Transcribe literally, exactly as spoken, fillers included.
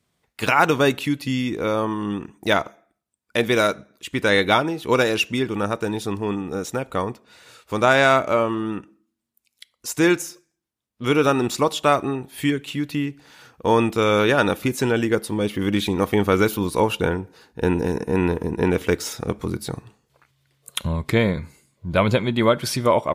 Gerade weil Cutie, ähm, ja, entweder spielt er ja gar nicht oder er spielt und dann hat er nicht so einen hohen äh, Snap-Count. Von daher, ähm, Stills würde dann im Slot starten für Cutie und äh, ja, in der vierzehner Liga zum Beispiel würde ich ihn auf jeden Fall selbstbewusst aufstellen in, in, in, in der Flex-Position. Okay, damit hätten wir die Wide Receiver auch